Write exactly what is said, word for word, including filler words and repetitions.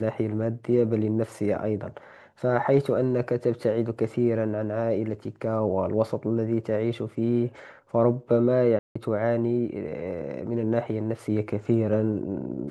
الناحية المادية بل النفسية أيضا، فحيث أنك تبتعد كثيرا عن عائلتك والوسط الذي تعيش فيه، فربما يعني تعاني آه، من الناحية النفسية كثيرا